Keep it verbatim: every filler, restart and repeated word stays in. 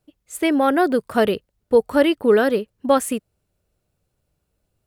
ସେ ମନଦୁଃଖରେ ପୋଖରୀ କୂଳରେ ବସି